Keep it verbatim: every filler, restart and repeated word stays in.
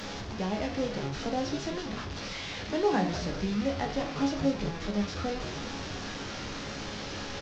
Jeg er blevet glad for deres vitaminer. Men nu har jeg lyst til at dele, at jeg også er blevet glad for deres kolde.